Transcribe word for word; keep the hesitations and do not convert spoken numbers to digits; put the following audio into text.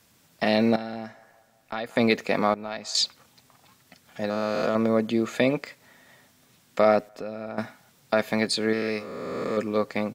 and uh, I think it came out nice. I don't know what you think, but uh, I think it's really good looking.